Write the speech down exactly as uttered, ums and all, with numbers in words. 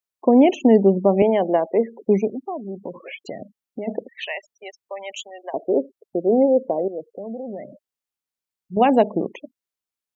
konieczny do zbawienia dla tych, którzy upadli po chrzcie, jak chrzest jest konieczny dla tych, którzy nie zostali jeszcze obrodzeni. Władza kluczy.